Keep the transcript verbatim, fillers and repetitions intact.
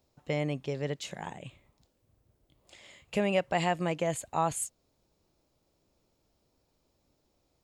in and give it a try. Coming up, I have my guest Austin